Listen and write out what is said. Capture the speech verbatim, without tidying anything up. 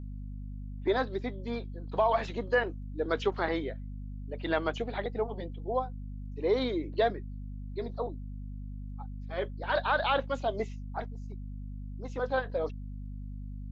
في ناس بتدي انطباع وحش جدا لما تشوفها هي، لكن لما تشوف الحاجات اللي هم بينتجوها تلاقيه جامد جامد قوي. فاهم؟ عارف مثلا ميسي، عارف ميسي ميسي مثلا انت لو